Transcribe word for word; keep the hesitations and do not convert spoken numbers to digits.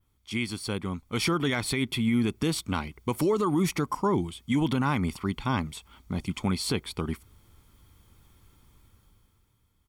Jesus said to him, "Assuredly I say to you that this night, before the rooster crows, you will deny me three times." Matthew twenty-six thirty-four.